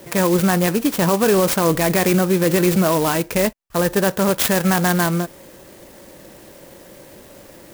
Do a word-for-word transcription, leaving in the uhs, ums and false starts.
Takého uznania. Vidíte, hovorilo sa o Gagarinovi, vedeli sme o Lajke, ale teda toho Černana nám